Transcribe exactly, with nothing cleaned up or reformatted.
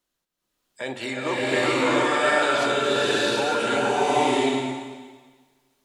And he looked at him.